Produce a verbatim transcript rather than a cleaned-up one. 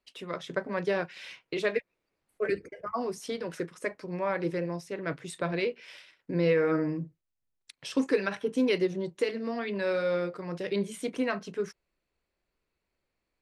Tu vois? Je sais pas comment dire et j'avais pour le terrain aussi, donc c'est pour ça que pour moi l'événementiel m'a plus parlé. Mais, hem, je trouve que le marketing est devenu tellement une, heu, comment dire? Une discipline un petit peu f